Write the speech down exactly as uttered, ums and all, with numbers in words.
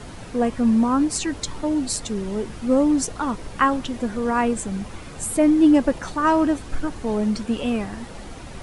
Like a monster toadstool, it rose up out of the horizon, sending up a cloud of purple into the air.